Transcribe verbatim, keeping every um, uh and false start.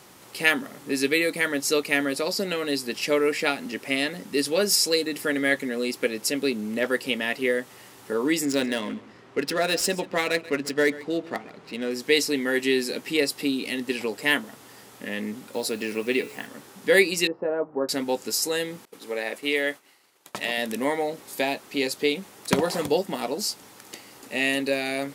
camera. This is a video camera and still camera. It's also known as the Chodo Shot in Japan. This was slated for an American release, but it simply never came out here for reasons unknown. But it's a rather simple product, but it's a very cool product. You know, this basically merges a P S P and a digital camera, and also a digital video camera. Very easy to set up, works on both the Slim, which is what I have here, and the normal, fat P S P. So it works on both models, and uh,